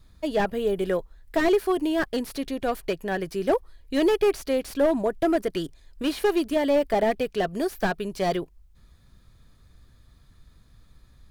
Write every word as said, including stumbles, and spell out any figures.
యాభై ఏడులో California institute of టెక్నాలజీలో యునైటెడ్ స్టేట్స్లో మొట్టమొదటి విశ్వవిద్యాలయ కరాటే క్లబ్ను స్థాపించారు.